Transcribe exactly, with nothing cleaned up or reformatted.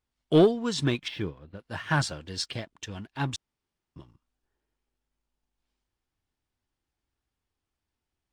Always make sure that the hazard is kept to an absolute minimum.